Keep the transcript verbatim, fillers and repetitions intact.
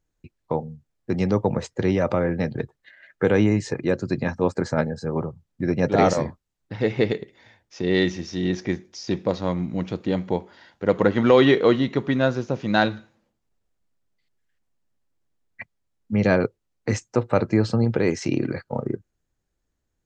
con, teniendo como estrella a Pavel Nedved. Pero ahí se- ya tú tenías dos, tres años seguro. Yo tenía trece. Claro. Sí, sí, sí, es que sí pasó mucho tiempo. Pero, por ejemplo, oye, oye, ¿qué opinas de esta final? Mira, estos partidos son impredecibles, como digo.